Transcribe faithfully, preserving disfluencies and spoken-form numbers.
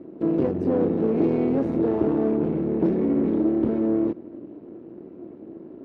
Get to be a star.